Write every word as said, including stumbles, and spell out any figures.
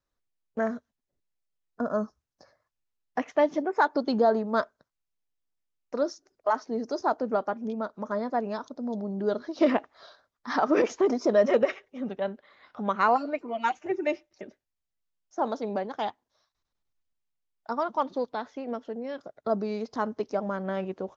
Nah heeh. Extension tuh seratus tiga puluh lima. Terus last list itu seratus delapan puluh lima. Makanya tadinya aku tuh mau mundur. Ya, aku extension aja deh, gitu kan. Kemahalan nih kalau last list nih, gitu. Sama sing banyak kayak aku kan konsultasi, maksudnya lebih cantik yang mana gitu.